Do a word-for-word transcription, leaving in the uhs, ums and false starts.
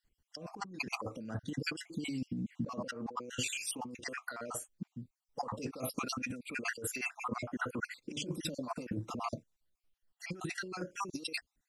তখন ঘটনা কিভাবে কি বাবার বয়স শ্রমিকের কাজ অর্ধেক কাজ করে বিনোদ চলে আসছে এইসব কিছু মাথায় ঢুকতো না। কিন্তু দেখতে লাগতো যে